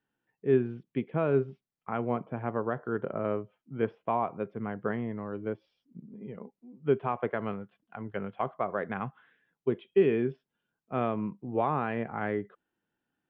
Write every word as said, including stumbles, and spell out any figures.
is because I want to have a record of this thought that's in my brain, or this, you know, the topic I'm gonna I'm gonna talk about right now, which is um, why I